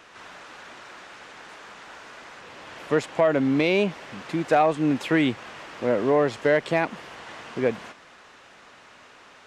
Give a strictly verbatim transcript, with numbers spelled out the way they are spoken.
First part of May two thousand three. We're at Roar's Bear Camp. We got